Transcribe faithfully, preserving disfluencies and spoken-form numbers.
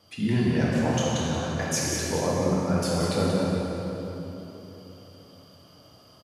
viel mehr Worte erzählt worden als heute.